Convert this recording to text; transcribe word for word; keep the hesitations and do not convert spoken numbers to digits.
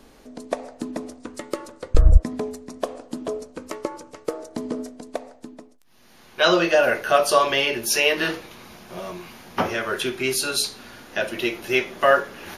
Now that we got our cuts all made and sanded, um, we have our two pieces. After we take the tape apart,